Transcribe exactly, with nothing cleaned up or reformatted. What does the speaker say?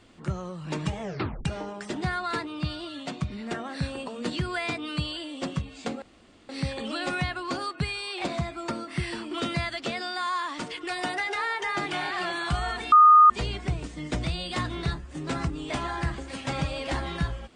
Go ahead, go. Cause now I need, now I need only you and me. And wherever we'll be, we'll, be. we'll never get lost. No, no, no, no, no, no. All these deep places, they got nothing on the us. They got nothing.